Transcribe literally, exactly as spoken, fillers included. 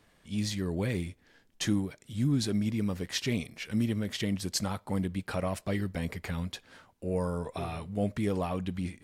easier way to use a medium of exchange, a medium of exchange that's not going to be cut off by your bank account or uh, won't be allowed to be